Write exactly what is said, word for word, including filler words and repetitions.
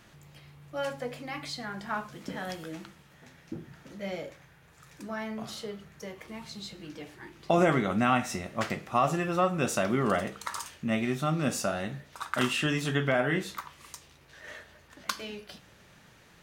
Well, if the connection on top would tell you that one should, the connection should be different. Oh, there we go. Now I see it. Okay, positive is on this side. We were right. Negative's on this side. Are you sure these are good batteries? I think